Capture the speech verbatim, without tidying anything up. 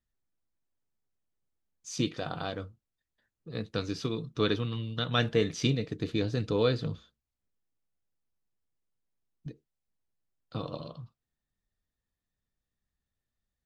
Sí, claro. Entonces tú, tú eres un, un amante del cine, que te fijas en todo eso. De- oh,